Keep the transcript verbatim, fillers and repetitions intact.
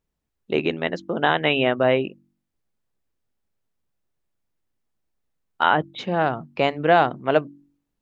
लेकिन मैंने सुना नहीं है भाई। अच्छा, कैनबरा मतलब